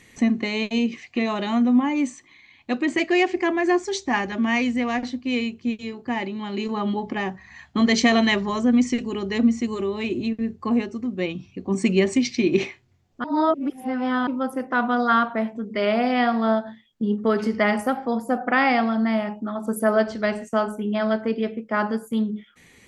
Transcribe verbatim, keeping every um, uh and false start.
Sentei, fiquei orando, mas eu pensei que eu ia ficar mais assustada, mas eu acho que, que o carinho ali, o amor para não deixar ela nervosa, me segurou, Deus me segurou e, e correu tudo bem. Eu consegui assistir. Oh, Bia, que você estava lá perto dela e pôde dar essa força para ela, né? Nossa, se ela tivesse sozinha, ela teria ficado assim